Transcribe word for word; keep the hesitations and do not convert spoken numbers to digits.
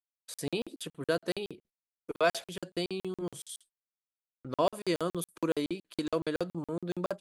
Sim, tipo, já tem. Eu acho que já tem uns nove anos por aí que ele é o melhor do mundo imbatível.